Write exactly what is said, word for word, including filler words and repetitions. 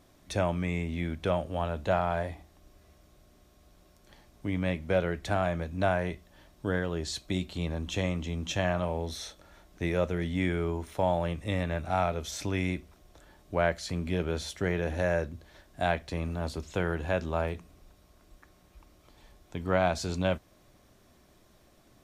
Tell me you don't want to die. We make better time at night, rarely speaking and changing channels, the other you falling in and out of sleep, waxing gibbous straight ahead, acting as a third headlight. The grass is never